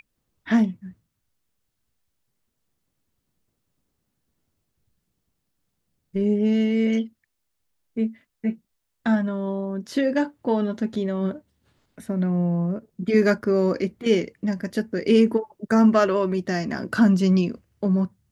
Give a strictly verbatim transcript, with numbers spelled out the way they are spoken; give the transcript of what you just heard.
はい。えええ、で、あの、中学校の時の、その、留学を得て、なんかちょっと英語頑張ろうみたいな感じに思っ